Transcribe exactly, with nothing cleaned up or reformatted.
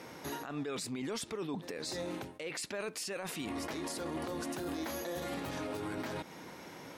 amb els millors productes. Expert Serafí.